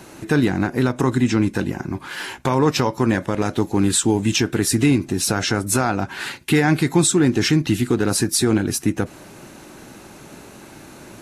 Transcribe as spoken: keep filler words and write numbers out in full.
italiana e la Progrigione Italiano. Paolo Ciocco ne ha parlato con il suo vicepresidente Sasha Zala, che è anche consulente scientifico della sezione allestita